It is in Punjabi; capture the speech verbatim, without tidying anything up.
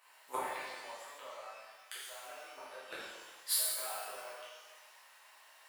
ਮੌਸਮ ਦੌਰਾਨ ਕਿਸਾਨਾਂ ਦੀ ਮਦਦ ਲਈ ਸਰਕਾਰ ਦੁਆਰਾ